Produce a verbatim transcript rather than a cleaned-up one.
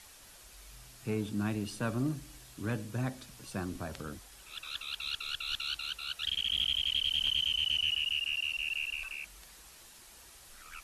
Page ninety-seven, red-backed sandpiper.